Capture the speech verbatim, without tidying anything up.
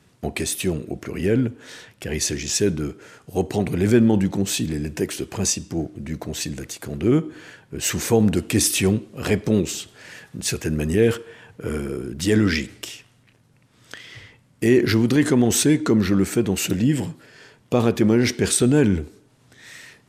en question au pluriel, car il s'agissait de reprendre l'événement du Concile et les textes principaux du Concile Vatican deux euh, sous forme de questions-réponses, d'une certaine manière euh, dialogique. Et je voudrais commencer, comme je le fais dans ce livre, par un témoignage personnel.